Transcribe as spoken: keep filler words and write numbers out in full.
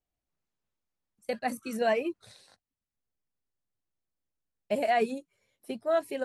Você pesquisou aí? É, aí fica uma fila